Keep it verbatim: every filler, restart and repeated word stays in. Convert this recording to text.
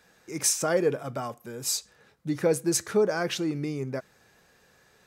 excited about this because this could actually mean that